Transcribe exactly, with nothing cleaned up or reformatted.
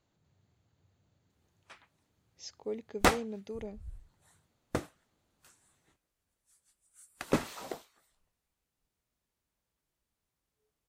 Сколько время, дура?